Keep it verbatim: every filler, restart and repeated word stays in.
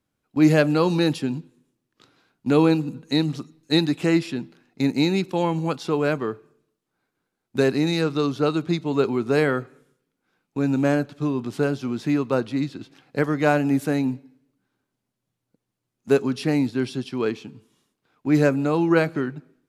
We have no mention, no in, in, indication in any form whatsoever that any of those other people that were there when the man at the pool of Bethesda was healed by Jesus ever got anything that would change their situation. We have no record